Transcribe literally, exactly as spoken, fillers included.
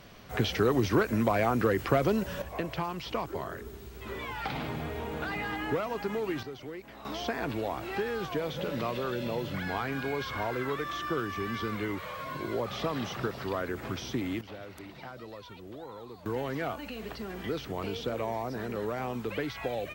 Orchestra was written by Andre Previn and Tom Stoppard. Well, at the movies this week, Sandlot is just another in those mindless Hollywood excursions into what some scriptwriter perceives as the adolescent world of growing up. This one is set on and around the baseball